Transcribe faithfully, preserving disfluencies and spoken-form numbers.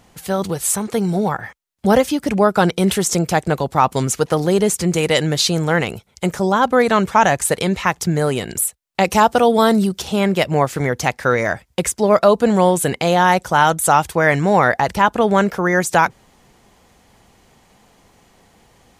filled with something more? What if you could work on interesting technical problems with the latest in data and machine learning and collaborate on products that impact millions? At Capital One, you can get more from your tech career. Explore open roles in A I, cloud, software, and more at Capital One Careers dot com.